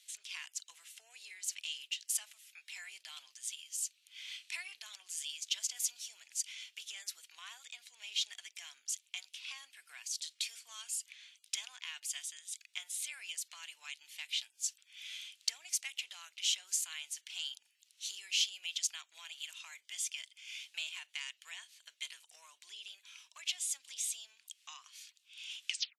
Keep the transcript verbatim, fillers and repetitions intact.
In cats over four years of age suffer from periodontal disease. Periodontal disease, just as in humans, begins with mild inflammation of the gums and can progress to tooth loss, dental abscesses, and serious body-wide infections. Don't expect your dog to show signs of pain. He or she may just not want to eat a hard biscuit, may have bad breath, a bit of oral bleeding, or just simply seem off. If